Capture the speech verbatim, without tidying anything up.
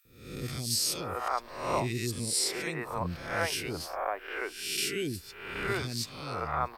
It is not strength and passion, truth and power.